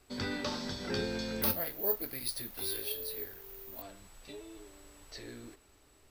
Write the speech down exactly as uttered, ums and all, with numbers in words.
Alright, work with these two positions here. One, two,